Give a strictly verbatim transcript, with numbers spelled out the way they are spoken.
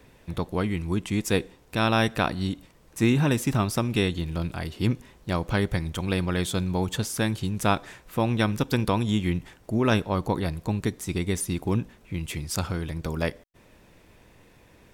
獨委員會主席加拉格爾指克里斯坦森嘅言論危險，又批評總理莫里遜冇出聲譴責放任執政黨議員鼓勵外國人攻擊自己嘅使館，完全失去領導力。